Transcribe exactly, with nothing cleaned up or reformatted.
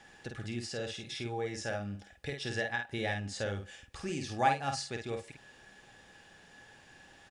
the producer, she, she always um, pitches it at the end. So please write us with your feedback.